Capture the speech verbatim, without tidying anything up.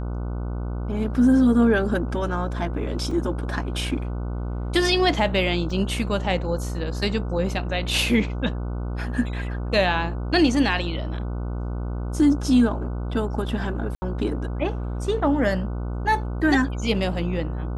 诶，不是说都人很多，然后台北人其实都不太去，就是因为台北人已经去过太多次了，所以就不会想再去了。对啊，那你是哪里人啊？是基隆，就过去还蛮方便的。哎，基隆人，那对啊，那其实也没有很远啊。